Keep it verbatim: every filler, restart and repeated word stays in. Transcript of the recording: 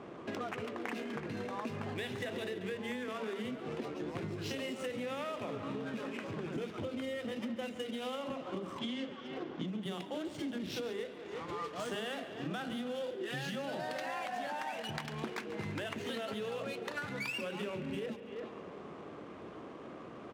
Merci à toi d'être venu, hein, Loïc. Chez les seniors, le premier résultat senior au ski, il nous vient aussi de Choé, c'est Mario Gion. Merci Mario, choisi en pied.